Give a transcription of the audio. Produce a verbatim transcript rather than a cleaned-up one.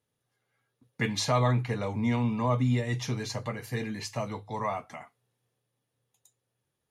Pensaban que la unión no había hecho desaparecer el Estado croata.